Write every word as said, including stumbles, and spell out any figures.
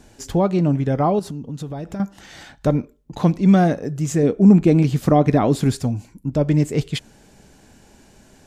ins Tor gehen und wieder raus und, und so weiter, dann kommt immer diese unumgängliche Frage der Ausrüstung. Und da bin ich jetzt echt gespannt.